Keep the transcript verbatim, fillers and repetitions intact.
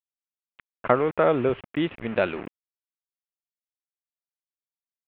Carlota loves Beef Vindaloo.